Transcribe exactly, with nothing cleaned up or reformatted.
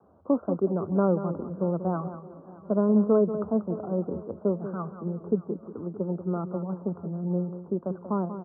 Of course I did not know what it was all about, but I enjoyed the pleasant odours that filled the house and the tidbits that were given to Martha Washington and me to keep us quiet.